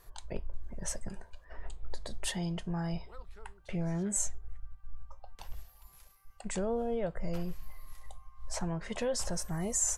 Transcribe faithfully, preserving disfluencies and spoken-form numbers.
Wait, wait a second. To, to change my appearance. Jewelry, okay. Summon features, that's nice.